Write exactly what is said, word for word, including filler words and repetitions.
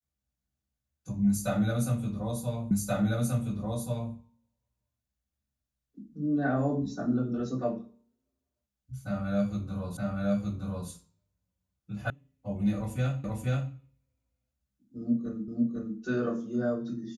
طب بنستعملها مثلا في دراسة بنستعملها مثلا في دراسة لا، أهو بنستعملها في الدراسة طبعا. بنستعملها في الدراسة بنستعملها في الدراسة الحاجة أو بنقرا فيها نقرا فيها. ممكن ممكن تقرا فيها وتكتب